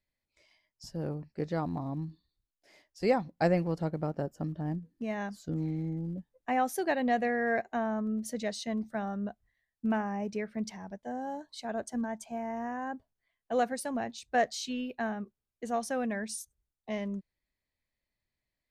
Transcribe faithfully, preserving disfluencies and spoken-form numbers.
So good job, Mom. So yeah, I think we'll talk about that sometime. Yeah. Soon. I also got another um, suggestion from my dear friend Tabitha. Shout out to my Tab. I love her so much. But she um, is also a nurse, and